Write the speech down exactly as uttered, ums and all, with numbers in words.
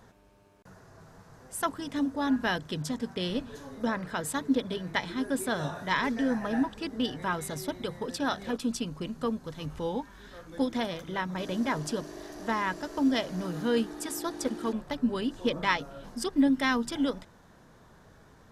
Sau khi tham quan và kiểm tra thực tế, đoàn khảo sát nhận định tại hai cơ sở đã đưa máy móc thiết bị vào sản xuất được hỗ trợ theo chương trình khuyến công của thành phố. Cụ thể là máy đánh đảo trượt và các công nghệ nồi hơi, chiết xuất chân không tách muối hiện đại giúp nâng cao chất lượng